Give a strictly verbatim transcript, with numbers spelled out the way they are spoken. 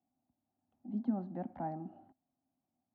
видео сберпрайм